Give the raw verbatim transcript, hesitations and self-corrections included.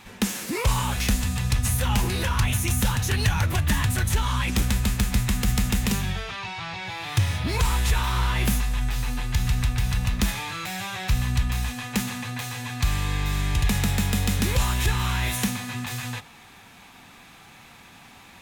Mark, so nice, he's such a nerd, but that's her type. Archive. Archives.